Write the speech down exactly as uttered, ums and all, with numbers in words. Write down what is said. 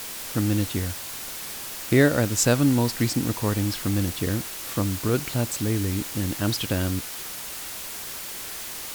from Minityr. Here are the seven most recent recordings from Minityr from Broedplaats Lely in Amsterdam